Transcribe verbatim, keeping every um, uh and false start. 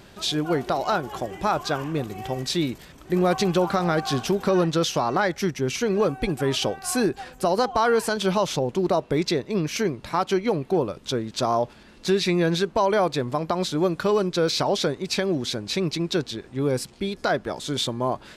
吃味道案恐怕将面临通缉。另外，《镜周刊》还指出，柯文哲耍赖拒绝讯问，并非首次。早在八月三十号首度到北检应讯，他就用过了这一招。知情人士爆料，检方当时问柯文哲小审一千五审庆金这纸 U S B 代表是什么？